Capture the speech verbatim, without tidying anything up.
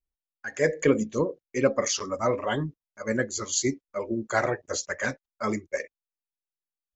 Aquest creditor era persona d'alt rang havent exercit algun càrrec destacat a l'imperi.